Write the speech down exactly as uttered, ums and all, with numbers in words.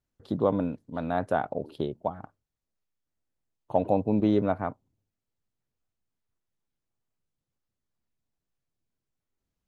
คิดว่ามันมันน่าจะโอเคกว่าของของคุณบีมนะครับ